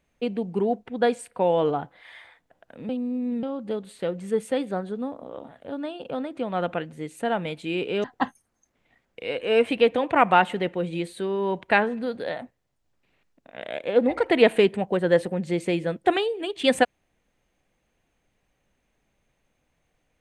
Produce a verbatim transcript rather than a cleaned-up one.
E do grupo da escola. Meu Deus do céu, dezesseis anos, eu não, eu nem, eu nem tenho nada para dizer, sinceramente. Eu, eu eu fiquei tão para baixo depois disso, por causa do. é, é, Eu nunca teria feito uma coisa dessa com dezesseis anos. Também nem tinha